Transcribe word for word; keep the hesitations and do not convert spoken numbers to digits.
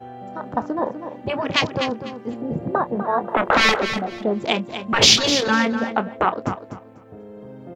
It's not possible. They would have to be smart enough and power the connections and machine learn about